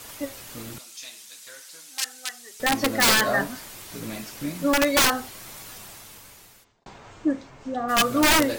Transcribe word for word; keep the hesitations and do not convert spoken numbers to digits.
ราชการนะดูหรือยังยาวด้วย